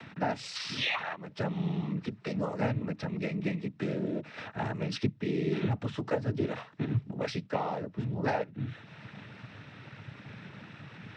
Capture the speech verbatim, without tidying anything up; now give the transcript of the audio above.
Nasihat macam kita tengok kan, macam geng-geng kita uh, main skipping, apa suka sajalah, berbasikal apa semua kan.